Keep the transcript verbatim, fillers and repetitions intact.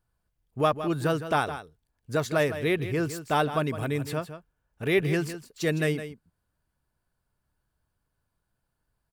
वा पुज्हल ताल, जसलाई रेड हिल्स ताल पनि भनिन्छ, रेड हिल्स, चेन्नई।